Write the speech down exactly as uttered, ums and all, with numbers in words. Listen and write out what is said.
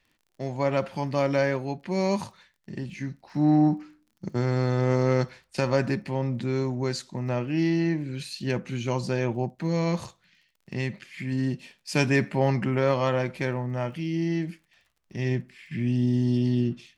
On va la prendre à l'aéroport et du coup, euh, ça va dépendre de où est-ce qu'on arrive, s'il y a plusieurs aéroports. Et puis, ça dépend de l'heure à laquelle on arrive. Et puis,